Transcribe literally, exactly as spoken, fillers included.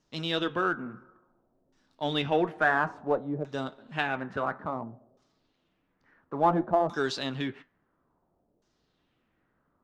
any other burden. Only hold fast what you have done have until I come. The one who conquers and who